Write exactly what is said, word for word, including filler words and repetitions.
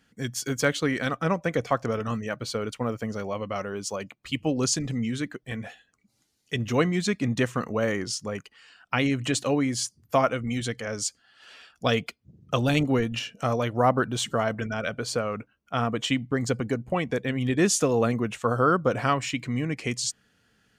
It's it's actually, I don't think I talked about it on the episode. It's one of the things I love about her is like people listen to music and enjoy music in different ways. Like I've just always thought of music as like a language, uh, like Robert described in that episode. Uh, but she brings up a good point that, I mean, it is still a language for her, but how she communicates